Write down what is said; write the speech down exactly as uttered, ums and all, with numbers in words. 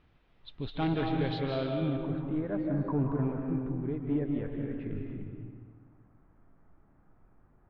Spostandosi verso la linea costiera si incontrano culture via via più recenti.